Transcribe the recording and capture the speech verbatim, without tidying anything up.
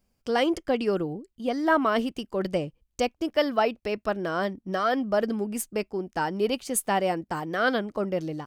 Client ಕಡೆಯೋರು ಎಲ್ಲಾ ಮಾಹಿತಿ ಕೊಡ್ದೇ ಟೆಕ್ನಿಕಲ್ ವೈಟ್ ಪೇಪರ್‌ನ ನಾನ್ ಬರ್ದ್ ಮುಗಿಸ್ಬೇಕೂಂತ ನಿರೀಕ್ಷಿಸ್ತಾರೆ ಅಂತ ನಾನ್ ಅನ್ಕೊಂಡಿರ್ಲಿಲ್ಲ.